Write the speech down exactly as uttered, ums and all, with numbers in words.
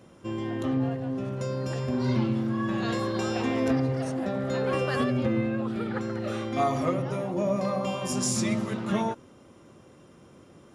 I heard there was a secret code.